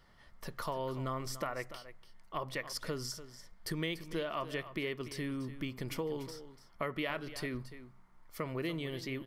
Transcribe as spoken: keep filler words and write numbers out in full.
to call non-static objects, because to make the object be able to be controlled or be added to from within Unity,